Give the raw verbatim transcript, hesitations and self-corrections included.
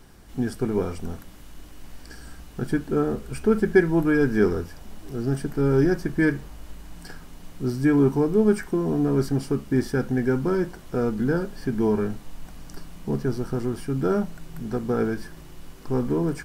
не столь важно. Значит, что теперь буду я делать? Значит, я теперь сделаю кладовочку на восемьсот пятьдесят мегабайт для Федоры. Вот я захожу сюда, добавить кладовочку.